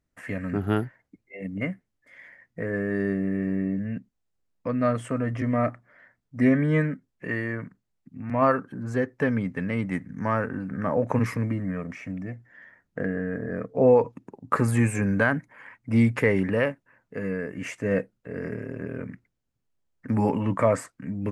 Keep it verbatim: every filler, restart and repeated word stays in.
Hı Sofya'nın hı. yeğeni. Ee, ondan sonracıma Damien e, Marzette miydi? Neydi? Mar, na- okunuşunu bilmiyorum şimdi. Ee, o kız yüzünden D K ile e, işte e, bu Lucas